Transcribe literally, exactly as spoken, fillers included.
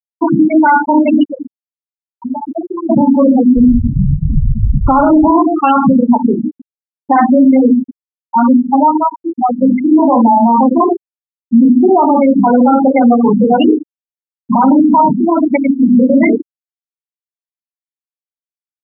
কারণ কোনো খারাপ হয়ে থাকে তার জন্য আমি সবার নিশ্চয়ই আমাদের ভালোবাসাকে আমরা করতে পারি। মানুষ সবসময় থেকে শিখতে দেবে